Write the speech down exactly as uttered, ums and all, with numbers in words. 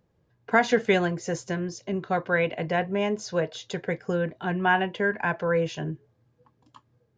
Pressure-fueling systems incorporate a deadman switch to preclude unmonitored operation.